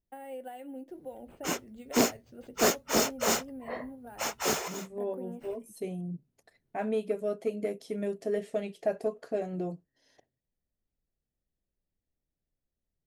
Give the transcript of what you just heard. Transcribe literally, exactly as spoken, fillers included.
Ai, lá é muito bom, sério, de verdade. Se você tiver oportunidade mesmo, vai pra Vou, vou conhecer. sim. Amiga, eu vou atender aqui meu telefone que tá tocando.